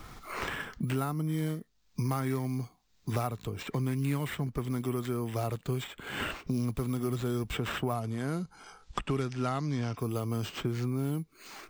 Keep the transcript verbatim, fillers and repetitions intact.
Dla mnie mają wartość. One niosą pewnego rodzaju wartość, pewnego rodzaju przesłanie, które dla mnie, jako dla mężczyzny,